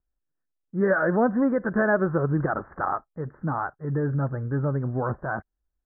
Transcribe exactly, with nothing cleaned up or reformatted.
Yeah, once we get to ten episodes, we've got to stop. It's not. It, there's nothing. There's nothing worth that.